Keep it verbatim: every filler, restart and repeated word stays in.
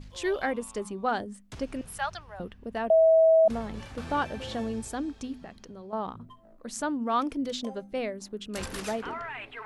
True artist as he was, Dickens seldom wrote without in mind the thought of showing some defect in the law, or some wrong condition of affairs which might be righted.